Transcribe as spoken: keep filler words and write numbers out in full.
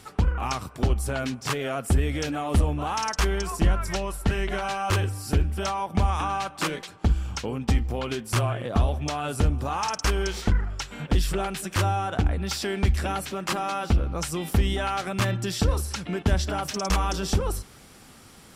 acht Prozent T H C genauso mag ich's. Jetzt wo's legal ist, sind wir auch mal artig. Und die Polizei auch mal sympathisch. Ich pflanze gerade eine schöne Grasplantage. Nach so vielen Jahren endlich Schluss mit der Staatsblamage. Schuss.